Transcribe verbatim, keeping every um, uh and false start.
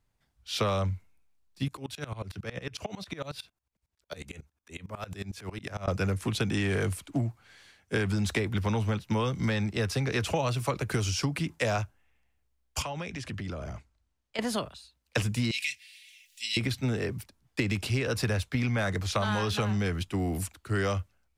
Så de er gode til at holde tilbage. Jeg tror måske også, og igen, det er bare det er en teori, jeg har, den er fuldstændig uh, uvidenskabelig på nogen som helst måde, men jeg tænker, jeg tror også, at folk, der kører Suzuki, er pragmatiske bilejere. Ja, det tror jeg også. Altså, de er ikke, de er ikke sådan uh, dedikeret til deres bilmærke på samme nej, måde, nej. som uh, hvis du kører